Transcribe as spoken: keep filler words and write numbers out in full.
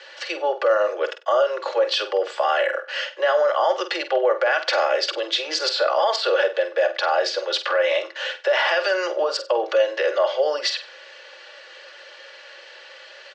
He will burn with unquenchable fire. Now when all the people were baptized, when Jesus also had been baptized and was praying, the heaven was opened and the Holy Spirit